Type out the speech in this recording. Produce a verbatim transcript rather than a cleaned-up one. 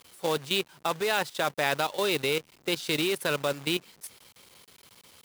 फौजी अभ्यास चा पैदा होए दे ते शरीर सरबंधी